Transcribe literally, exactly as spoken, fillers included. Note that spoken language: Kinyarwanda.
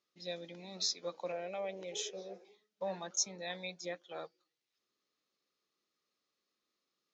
bya buri munsi bakorana n'abanyeshuri bo mu matsinda ya Media Club